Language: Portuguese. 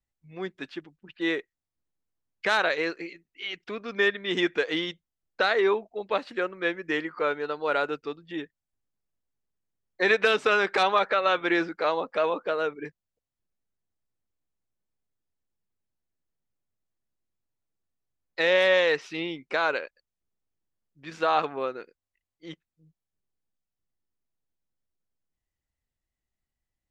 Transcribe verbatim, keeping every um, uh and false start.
Muita, tipo, porque, cara, é- é- é- tudo nele me irrita. E tá eu compartilhando o meme dele com a minha namorada todo dia. Ele dançando, calma, calabreso, calma, calma, calabreso. É, sim, cara, bizarro, mano. E